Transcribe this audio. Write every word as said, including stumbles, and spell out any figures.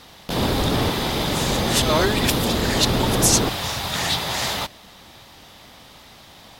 Sorry for your notes.